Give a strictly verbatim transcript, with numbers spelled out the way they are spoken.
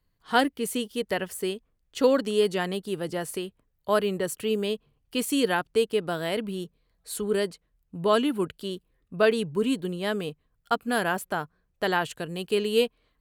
ہر کسی کی طرف سے چھوڑ دیے جانے کی وجہ سے اور انڈسٹری میں کسی رابطے کے بغیر بھی سورج بالی ووڈ کی بڑی بری دنیا میں اپنا راستہ تلاش کرنے کے لیے